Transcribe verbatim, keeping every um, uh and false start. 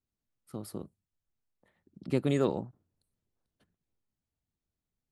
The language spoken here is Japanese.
そうそう。逆にどう？